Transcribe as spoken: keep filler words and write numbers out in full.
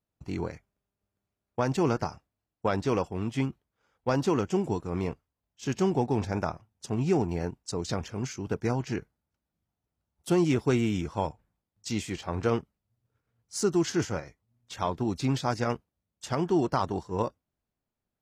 地位，挽救了党，挽救了红军，挽救了中国革命，是中国共产党从幼年走向成熟的标志。遵义会议以后，继续长征，四渡赤水，巧渡金沙江，强渡大渡河。